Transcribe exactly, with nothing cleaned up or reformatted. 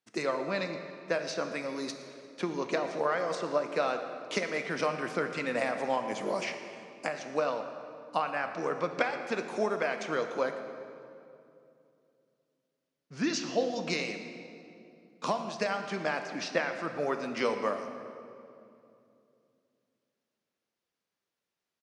If they are winning, that is something at least to look out for. I also like uh, Cam Akers under thirteen and a half along his rush as well on that board. But back to the quarterbacks real quick. This whole game comes down to Matthew Stafford more than Joe Burrow.